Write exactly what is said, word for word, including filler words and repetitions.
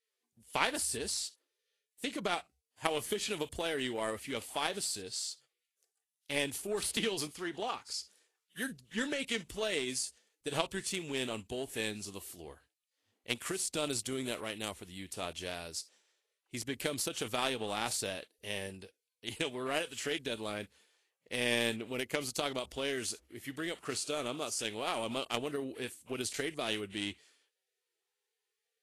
five assists. Think about how efficient of a player you are if you have five assists and four steals and three blocks. You're you're making plays that help your team win on both ends of the floor. And Chris Dunn is doing that right now for the Utah Jazz. He's become such a valuable asset, and you know we're right at the trade deadline. And when it comes to talking about players, if you bring up Chris Dunn, I'm not saying, wow, I'm, I wonder if what his trade value would be.